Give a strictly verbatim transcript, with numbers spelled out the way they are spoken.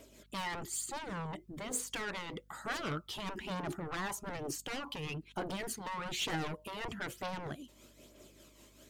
And soon, this started her campaign of harassment and stalking against Lori Show and her family.